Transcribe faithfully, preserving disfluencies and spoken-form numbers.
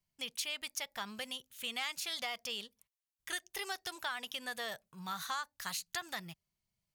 നിക്ഷേപിച്ച company financial ഡാറ്റയിൽ കൃത്രിമത്വം കാണിക്കുന്നത് മഹാകഷ്ടം തന്നെ.